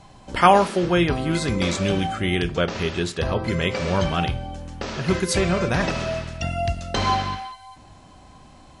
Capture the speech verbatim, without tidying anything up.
Powerful way of using these newly created web pages to help you make more money. And who could say no to that?